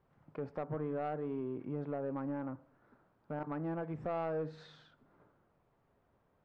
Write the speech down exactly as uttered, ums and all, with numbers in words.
que está por llegar y, y es la de mañana. La de mañana quizá es